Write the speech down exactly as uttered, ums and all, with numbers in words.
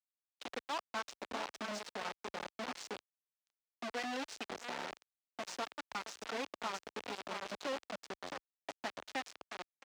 She could not pass the blacksmith's shop without Lucy, and when Lucy was there, I saw her pass the great part of the table and talking to her, and had a chest of